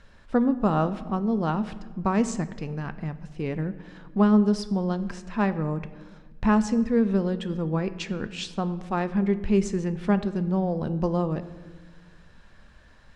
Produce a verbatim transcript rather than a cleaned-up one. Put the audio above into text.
From above, on the left, bisecting that amphitheater, wound the Smolensk high road, passing through a village with a white church some five hundred paces in front of the knoll and below it.